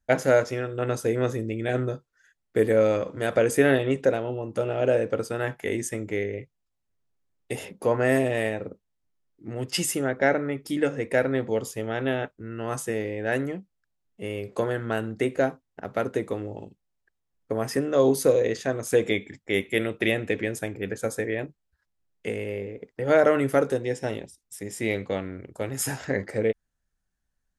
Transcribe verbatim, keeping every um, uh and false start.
Pasa si no, no nos seguimos indignando. Pero me aparecieron en Instagram un montón ahora de personas que dicen que eh, comer muchísima carne, kilos de carne por semana no hace daño. Eh, comen manteca, aparte como, como haciendo uso de ella, no sé qué, qué, qué nutriente piensan que les hace bien. Eh, les va a agarrar un infarto en diez años si siguen con, con esa creencia.